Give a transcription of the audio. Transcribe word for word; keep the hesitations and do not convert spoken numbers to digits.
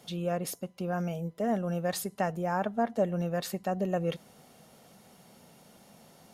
rispettivamente nell'Università di Harvard e all'Università della Virginia.